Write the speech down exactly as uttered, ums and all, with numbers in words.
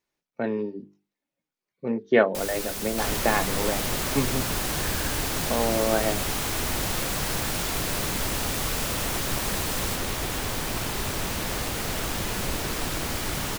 มัน มันเกี่ยวอะไรกับไม่ล้างจานวะ แบบ โอ๊ย